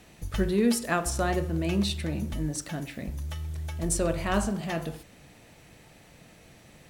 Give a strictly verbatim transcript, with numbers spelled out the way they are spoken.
produced outside of the mainstream in this country. And so it hasn't had to